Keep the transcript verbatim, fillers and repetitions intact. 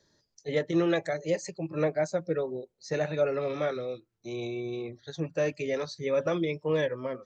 Ella tiene una casa, ella se compró una casa, pero se la regaló a la mamá, ¿no? Y resulta de que ella no se lleva tan bien con el hermano.